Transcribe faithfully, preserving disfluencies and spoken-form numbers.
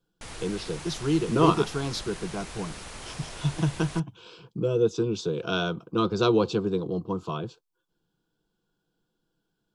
Interesting. Just read it. No, read the I transcript at that point. No, that's interesting. Um, no, 'cause I watch everything at one point five.